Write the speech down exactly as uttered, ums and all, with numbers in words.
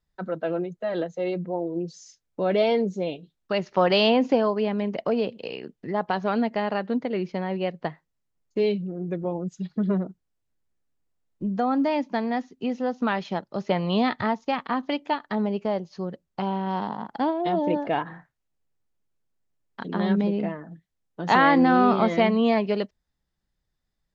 la protagonista de la serie Bones. Forense. Pues forense, obviamente. Oye, eh, la pasaban a cada rato en televisión abierta. Sí, de Bones. ¿Dónde están las Islas Marshall? Oceanía, Asia, África, América del Sur. Ah, ah, África. En Ameri- África. Ah, no, Oceanía. Oceanía. Yo le